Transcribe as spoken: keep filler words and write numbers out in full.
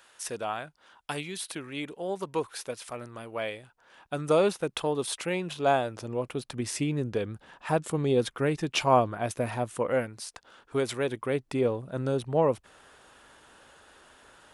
said I. "I used to read all the books that fell in my way, and those that told of strange lands and what was to be seen in them had for me as great a charm as they have for Ernst, who has read a great deal and knows more of